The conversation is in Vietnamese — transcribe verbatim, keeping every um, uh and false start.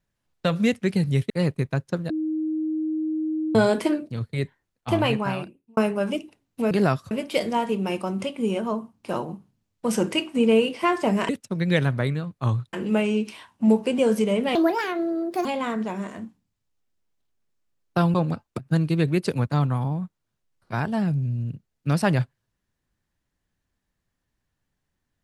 Tâm huyết với cả nhiệt huyết thì ta chấp nhận. Ờ, thế Nhiều khi thế ở mày biết sao ấy. ngoài ngoài ngoài viết ngoài Nghĩa là viết truyện ra thì mày còn thích gì nữa không? Kiểu một sở thích gì đấy khác chẳng hạn. biết trong cái người làm bánh nữa. Ờ, Mày một cái điều gì đấy mày muốn làm thường hay làm chẳng hạn. tao không ạ. Bản thân cái việc viết truyện của tao nó khá là, nói sao nhỉ?